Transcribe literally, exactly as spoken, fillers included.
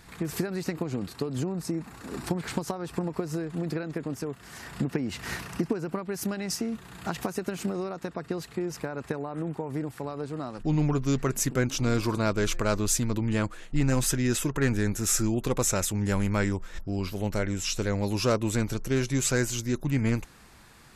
E fizemos isto em conjunto, todos juntos, e fomos responsáveis por uma coisa muito grande que aconteceu no país. E depois a própria semana em si, acho que vai ser transformadora até para aqueles que, se calhar, até lá nunca ouviram falar da jornada. O número de participantes na jornada é esperado acima do milhão e não seria surpreendente se ultrapassasse um milhão e meio. Os voluntários estarão alojados entre três dioceses de acolhimento.